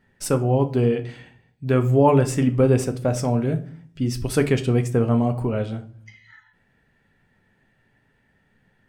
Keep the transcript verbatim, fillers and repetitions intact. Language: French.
recevoir de, de voir le célibat de cette façon-là. Puis c'est pour ça que je trouvais que c'était vraiment encourageant.